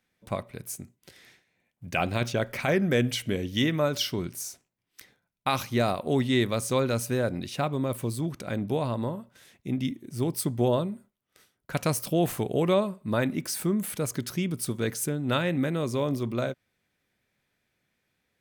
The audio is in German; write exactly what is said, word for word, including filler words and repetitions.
Parkplätzen. Dann hat ja kein Mensch mehr jemals Schulz. Ach ja, oh je, was soll das werden? Ich habe mal versucht, einen Bohrhammer in die so zu bohren. Katastrophe, oder? Mein X fünf, das Getriebe zu wechseln. Nein, Männer sollen so bleiben.